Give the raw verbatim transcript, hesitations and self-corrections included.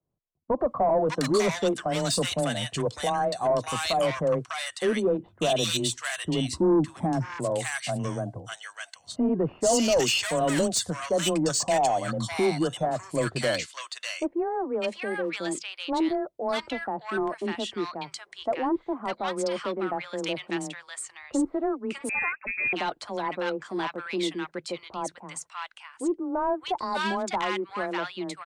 Book a call with the Real Estate Financial Planner to apply our proprietary eighty-eight strategies to improve cash flow on your rentals. See the show notes for a link to schedule your call and improve your cash flow today. If you're a real estate agent, lender, or professional in Topeka that wants to help our real estate investor listeners, consider reaching out about collaboration opportunities with this podcast. We'd love to add more value to our listeners